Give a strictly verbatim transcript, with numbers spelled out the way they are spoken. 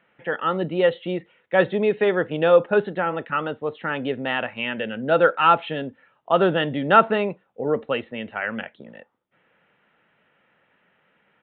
on the D S Gs. Guys, do me a favor, if you know, post it down in the comments. Let's try and give Matt a hand and another option other than do nothing or replace the entire mech unit.